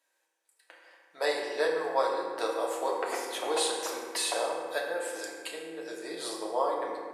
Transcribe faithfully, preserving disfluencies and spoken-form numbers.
Ma yella nuɣal-d ɣef wamek tettwassen tuddsa, ad naf dakken d izeḍwa i nemmug.